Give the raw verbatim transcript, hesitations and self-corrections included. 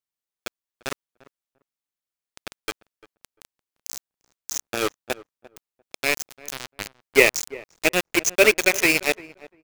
Yes, yes. And it's funny because actually,